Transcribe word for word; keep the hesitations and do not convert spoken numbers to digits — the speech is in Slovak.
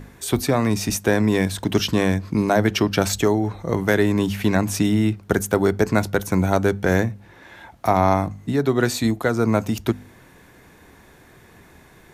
Sociálny systém je skutočne najväčšou časťou verejných financií, predstavuje pätnásť percent há dé pé a je dobre si ukázať na týchto